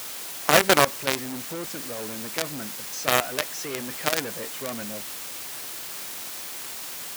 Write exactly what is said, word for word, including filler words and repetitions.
Ivanov played an important role in the government of Tsar Alexei Mikhailovich Romanov.